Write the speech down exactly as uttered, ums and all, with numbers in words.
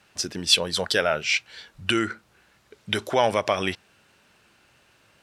cette émission? Ils ont quel âge? Deux, de quoi on va parler?